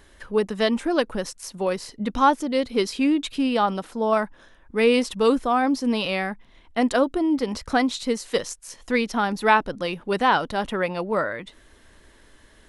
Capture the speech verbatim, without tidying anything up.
with the ventriloquist's voice, deposited his huge key on the floor, raised both arms in the air, and opened and clenched his fists three times rapidly without uttering a word.